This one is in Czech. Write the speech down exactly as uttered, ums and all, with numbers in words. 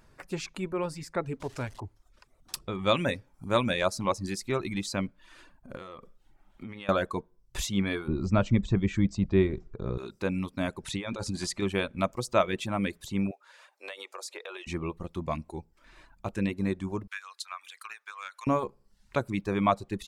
Těžký bylo získat hypotéku? Velmi, velmi. Já jsem vlastně zjistil, i když jsem uh, měl jako příjmy značně převyšující ty, uh, ten nutný jako příjem, tak jsem zjistil, že naprostá většina mých příjmů není prostě eligible pro tu banku. A ten jediný důvod byl, co nám řekli, bylo jako, no, tak víte, vy máte ty příjmy